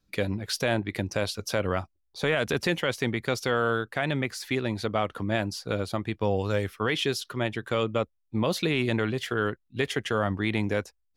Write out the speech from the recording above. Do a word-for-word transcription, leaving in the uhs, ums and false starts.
can extend, we can test, et cetera. So yeah, it's, it's interesting because there are kind of mixed feelings about commands. Uh, some people say voracious command your code, but mostly in the literature, literature I'm reading that